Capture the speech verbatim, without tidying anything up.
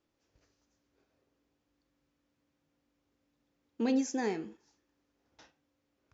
мы не знаем